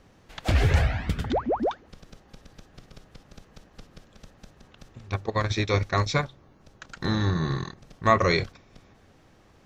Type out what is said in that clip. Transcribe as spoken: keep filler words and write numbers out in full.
Tampoco necesito descansar. Mmm, mal rollo.